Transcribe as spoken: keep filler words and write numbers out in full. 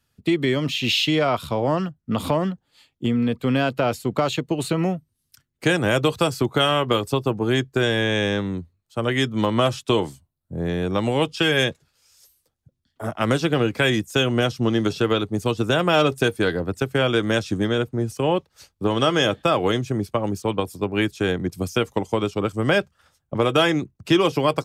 ביום שישי האחרון, נכון? עם נתוני התעסוקה שפורסמו? כן, היה דוח תעסוקה בארצות הברית, אפשר להגיד, ממש טוב. למרות שהמשק האמריקאי ייצר מאה שמונים ושבע אלף משרות, שזה היה מעל הצפי אגב, הצפי היה ל-מאה שבעים אלף משרות, זה אומנם מעטה, רואים שמספר המשרות בארצות הברית שמתווסף כל חודש הולך ומת, אבל עדיין, כאילו השורה